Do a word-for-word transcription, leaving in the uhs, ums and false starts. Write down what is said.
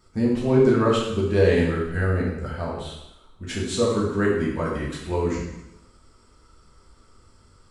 They employed the rest of the day in repairing the house, which had suffered greatly by the explosion.